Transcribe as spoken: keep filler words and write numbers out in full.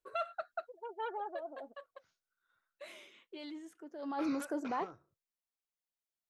E eles escutam umas músicas bacanas.